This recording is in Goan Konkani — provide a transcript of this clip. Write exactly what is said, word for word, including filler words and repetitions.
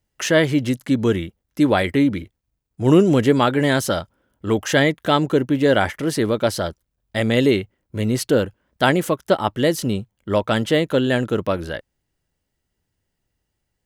लोकशाय ही जितकी बरी, ती वायटयबी. म्हुणून म्हजें मागणें आसा, लोकशायेंत काम करपी जे राष्ट्रसेवक आसात, एम.एल.ए., मिनिस्टर, तांणी फक्त आपलेंच न्ही, लोकांचेंय कल्याण करपाक जाय.